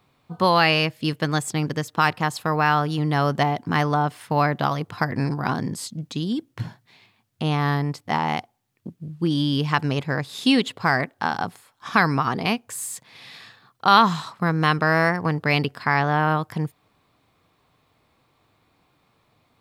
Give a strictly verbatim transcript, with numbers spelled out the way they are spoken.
Boy, if you've been listening to this podcast for a while, you know that my love for Dolly Parton runs deep and that we have made her a huge part of harmonics. Oh, remember when Brandi Carlile confessed